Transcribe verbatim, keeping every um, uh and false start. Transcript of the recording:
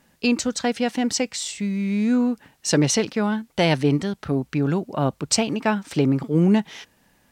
en, to, tre, fire, fem, seks, syv, som jeg selv gjorde, da jeg ventede på biolog og botaniker Flemming Rune,